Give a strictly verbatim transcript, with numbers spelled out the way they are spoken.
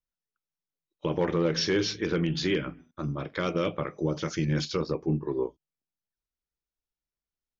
La porta d'accés és a migdia, emmarcada per quatre finestres de punt rodó.